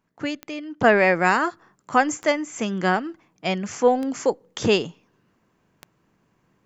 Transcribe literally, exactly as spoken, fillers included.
Quentin Pereira, Constance Singam and Foong Fook Kay